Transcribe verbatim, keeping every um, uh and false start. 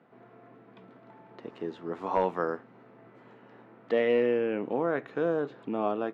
Take his revolver. Damn, or I could. No, I like